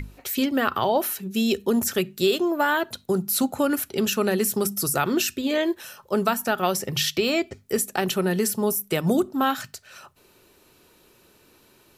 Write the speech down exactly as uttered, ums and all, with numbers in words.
vielmehr auf, wie unsere Gegenwart und Zukunft im Journalismus zusammenspielen. Und was daraus entsteht, ist ein Journalismus, der Mut macht.